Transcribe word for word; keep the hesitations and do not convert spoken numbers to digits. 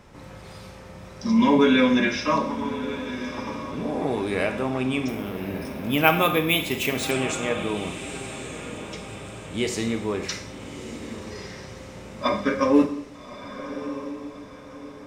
Много ли он решал? Ну, я думаю, не, не намного меньше, чем сегодняшняя Дума. Если не больше. А, а вот